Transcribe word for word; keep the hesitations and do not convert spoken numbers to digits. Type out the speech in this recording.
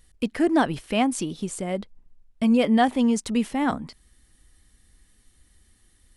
"It could not be fancy," he said, "and yet nothing is to be found."